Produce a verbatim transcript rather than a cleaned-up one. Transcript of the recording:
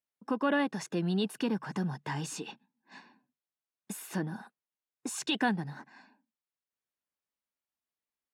心得として身につけることも大事。その指揮官殿、